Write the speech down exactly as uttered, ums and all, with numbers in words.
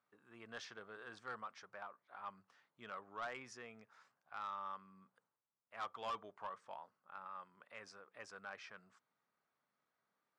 the initiative is very much about, um, you know, raising um, our global profile um, as a as a nation.